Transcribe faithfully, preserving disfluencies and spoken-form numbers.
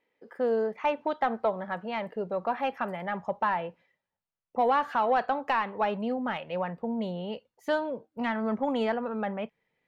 คือให้พูดตามตรงนะคะพี่แอนคือเบลก็ให้คำแนะนำเขาไปเพราะว่าเขาอะต้องการไวนิลใหม่ในวันพรุ่งนี้ซึ่งงานวันพรุ่งนี้แล้วมันไม่